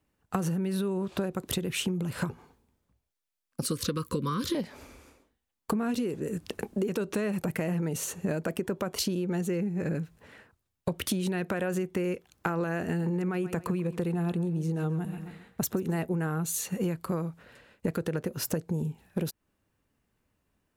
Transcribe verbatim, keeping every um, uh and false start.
A z hmyzu to je pak především blecha. A co třeba komáři? Komáři, je to, to je také hmyz. Taky to patří mezi obtížné parazity, ale nemají takový veterinární význam, aspoň ne u nás, jako, jako tyhle ty ostatní rostliny.